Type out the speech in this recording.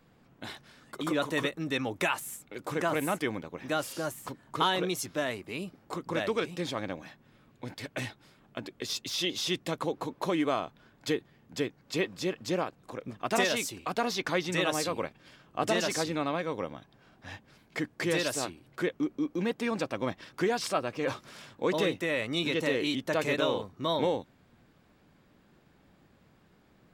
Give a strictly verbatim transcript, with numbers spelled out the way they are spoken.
岩手弁でもガス。これこれなんて読むんだこれ。ガスガス。I miss you baby。これこれどこでテンション上げたのこれ。あしし知ったここ恋はジェジェジェジェジェラこれ新しい新しい怪人の名前かこれ。新しい怪人の名前かこれお前。く悔しさくうう梅って読んじゃったごめん。悔しさだけを置いて置いて逃げていったけどもう。